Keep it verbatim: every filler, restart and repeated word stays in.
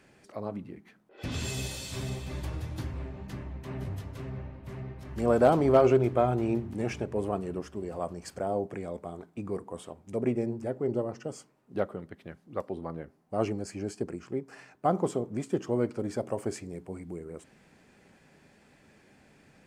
Ana vidiek. Milé dámy, vážení páni, dnešné pozvanie do štúdia hlavných správ prijal pán Igor Koso. Dobrý deň, ďakujem za váš čas. Ďakujem pekne za pozvanie. Vážime si, že ste prišli. Pán Koso, vy ste človek, ktorý sa profesíne pohybuje viac.